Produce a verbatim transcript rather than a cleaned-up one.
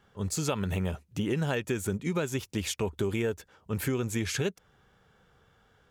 und Zusammenhänge. Die Inhalte sind übersichtlich strukturiert und führen Sie Schritt